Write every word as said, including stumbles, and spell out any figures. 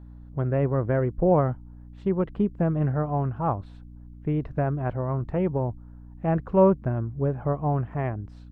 When they were very poor, she would keep them in her own house, feed them at her own table, and clothe them with her own hands.